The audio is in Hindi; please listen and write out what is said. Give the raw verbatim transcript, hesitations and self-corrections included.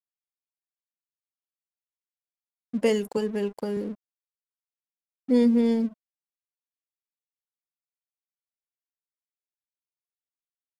बिल्कुल, बिल्कुल। हुँ, हुँ।